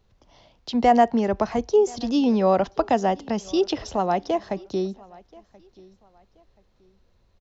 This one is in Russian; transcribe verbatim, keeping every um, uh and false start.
чемпионат мира по хоккею среди юниоров показать россия чехословакия хоккей